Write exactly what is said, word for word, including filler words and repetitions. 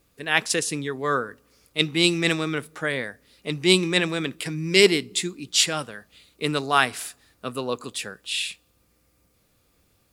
and accessing your word and being men and women of prayer and being men and women committed to each other in the life of the local church.